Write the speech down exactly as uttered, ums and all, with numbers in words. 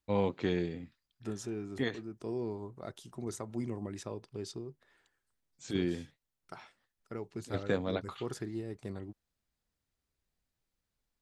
Ok. Entonces, después ¿Qué? de todo, aquí como está muy normalizado todo eso, Sí, pues, ah, pero pues el a ver, tema de lo la... cor- mejor sería que en algún